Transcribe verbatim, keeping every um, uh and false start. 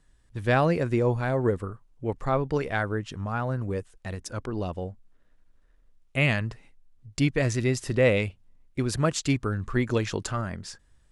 The valley of the Ohio River will probably average a mile in width at its upper level, and, deep as it is today, it was much deeper in pre-glacial times.